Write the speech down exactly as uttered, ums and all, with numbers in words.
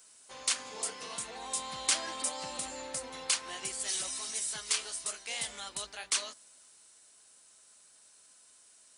Por tu amor, tú. Me dicen loco mis amigos porque no hago otra cosa.